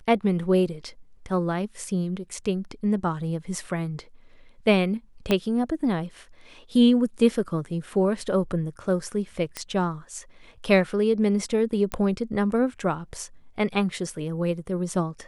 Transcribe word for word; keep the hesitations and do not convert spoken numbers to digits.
Edmund waited till life seemed extinct in the body of his friend. Then, taking up a knife, he with difficulty forced open the closely fixed jaws, carefully administered the appointed number of drops, and anxiously awaited the result.